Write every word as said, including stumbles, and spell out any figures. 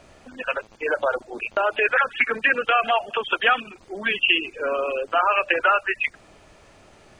لپاره ګوري دا تعداد چې کوم دی نو دا ما خو ته بیا هم ووایي چې دا هغه تعداد دی چې